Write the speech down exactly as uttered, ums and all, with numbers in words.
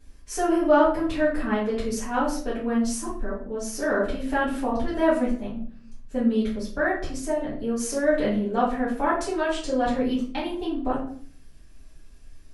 So he welcomed her kindly to his house, but when supper was served he found fault with everything. The meat was burnt, he said, and ill served, and he loved her far too much to let her eat anything but